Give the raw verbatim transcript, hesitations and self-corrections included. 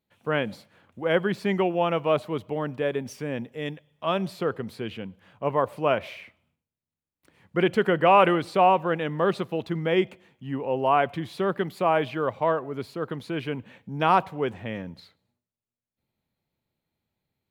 Friends, every single one of us was born dead in sin, in uncircumcision of our flesh. But it took a God who is sovereign and merciful to make you alive, to circumcise your heart with a circumcision not with hands.